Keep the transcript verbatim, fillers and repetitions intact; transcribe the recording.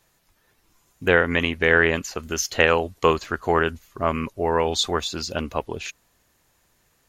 There are many variants of this tale, both recorded from oral sources and published.